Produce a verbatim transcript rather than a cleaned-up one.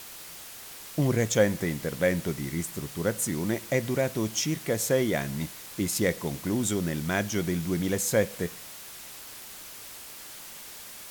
Un recente intervento di ristrutturazione è durato circa sei anni e si è concluso nel maggio del duemilasette.